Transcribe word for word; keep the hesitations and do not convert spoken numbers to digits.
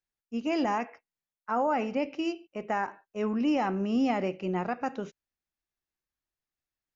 Igelak ahoa ireki eta eulia mihiarekin harrapatu zuen.